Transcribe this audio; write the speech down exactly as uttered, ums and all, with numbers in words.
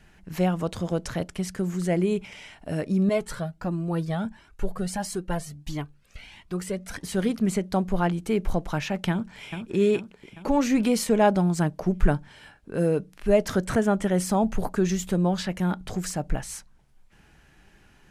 vers votre retraite? Qu'est-ce que vous allez euh, y mettre comme moyen pour que ça se passe bien? Donc cette, ce rythme et cette temporalité est propre à chacun. Et conjuguer cela dans un couple euh, peut être très intéressant pour que justement chacun trouve sa place.